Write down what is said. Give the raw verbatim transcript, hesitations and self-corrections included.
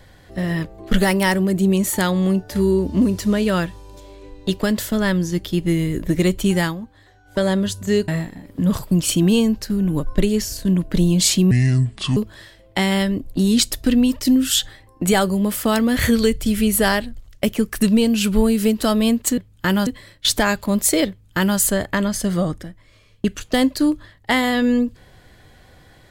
uh, por ganhar uma dimensão muito, muito maior. E quando falamos aqui de, de gratidão, falamos de, uh, no reconhecimento, no apreço, no preenchimento, uh, e isto permite-nos, de alguma forma, relativizar aquilo que de menos bom eventualmente à nossa, está a acontecer à nossa, à nossa volta. E, portanto, um,